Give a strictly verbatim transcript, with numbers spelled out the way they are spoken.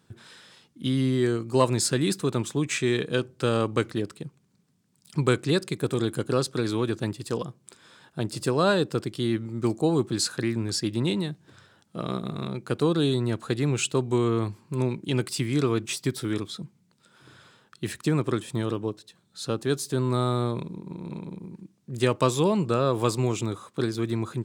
И главный солист в этом случае – это Б-клетки. Б-клетки, которые как раз производят антитела. Антитела – это такие белковые полисахаридные соединения, которые необходимы, чтобы ну, инактивировать частицу вируса, эффективно против нее работать. Соответственно, диапазон да, возможных производимых